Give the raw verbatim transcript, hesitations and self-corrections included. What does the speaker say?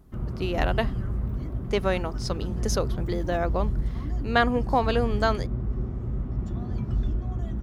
prostituerade. Det var ju något som inte sågs med blida ögon. Men hon kom väl undan.